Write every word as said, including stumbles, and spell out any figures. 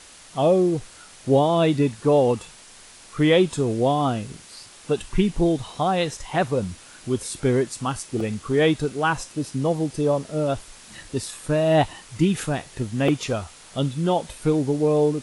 Oh, why did God, Creator wise, that peopled highest heaven with spirits masculine, create at last this novelty on earth, this fair defect of nature, and not fill the world